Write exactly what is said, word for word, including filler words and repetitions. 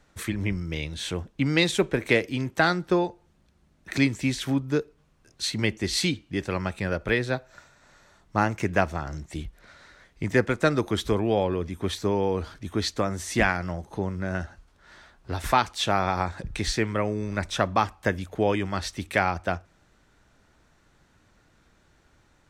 Un film immenso, immenso perché intanto Clint Eastwood si mette sì dietro la macchina da presa, ma anche davanti, interpretando questo ruolo di questo, di questo anziano con la faccia che sembra una ciabatta di cuoio masticata,